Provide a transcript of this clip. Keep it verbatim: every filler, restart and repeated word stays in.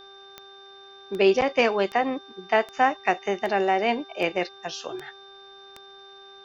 Beirate hauetan datza katedralaren edertasuna.